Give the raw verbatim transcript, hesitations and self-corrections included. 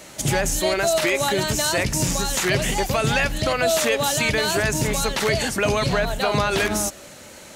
Stress when I spit, cause the sex is a trip. If I left on a ship, she done dress me so quick. Blow her breath on my lips.